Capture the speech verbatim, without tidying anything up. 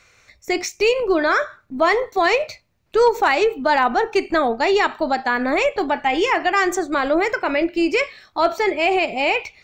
Sixteen गुना one point two five बराबर कितना होगा ये आपको बताना है। तो बताइए, अगर आंसर्स मालूम है तो कमेंट कीजिए। ऑप्शन ए है एट,